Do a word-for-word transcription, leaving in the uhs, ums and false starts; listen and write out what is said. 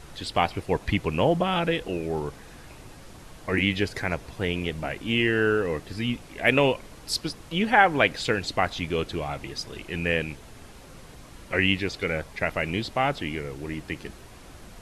to spots before people know about it, or are you just kind of playing it by ear? Or because I know you have like certain spots you go to, obviously, and then are you just gonna try to find new spots, or are you gonna? What are you thinking?